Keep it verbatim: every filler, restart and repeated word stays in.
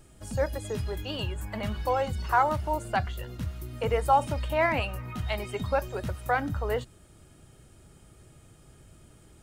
surfaces with ease and employs powerful suction. It is also carrying and is equipped with a front collision